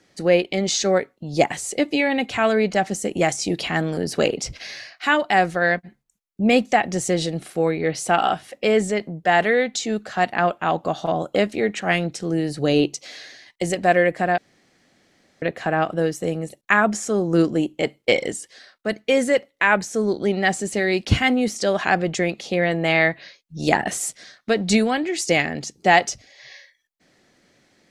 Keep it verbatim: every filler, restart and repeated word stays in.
weight? In short, yes. If you're in a calorie deficit, yes, you can lose weight. However, make that decision for yourself. Is it better to cut out alcohol if you're trying to lose weight? Is it better to cut out to cut out those things? Absolutely it is. But is it absolutely necessary? Can you still have a drink here and there? Yes. But do understand that